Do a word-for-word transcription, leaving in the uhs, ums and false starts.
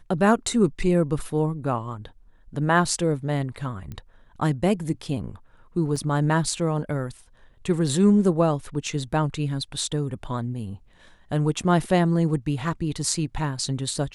about to appear before God, the master of mankind, I beg the king, who was my master on earth, to resume the wealth which his bounty has bestowed upon me, and which my family would be happy to see pass into such